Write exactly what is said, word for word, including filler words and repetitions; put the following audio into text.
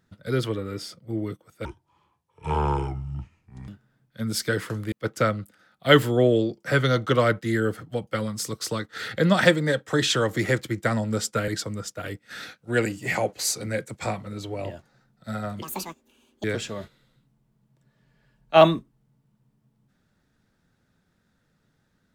It is what it is. We'll work with it. Um, and just go from there. But um, overall, having a good idea of what balance looks like and not having that pressure of we have to be done on this day, on this day, really helps in that department as well. Yeah, um, yeah, for sure. Yeah. For sure. Um,